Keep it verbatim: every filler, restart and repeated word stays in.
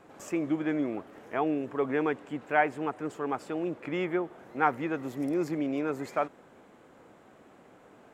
Sem dúvida nenhuma. É um programa que traz uma transformação incrível na vida dos meninos e meninas do estado.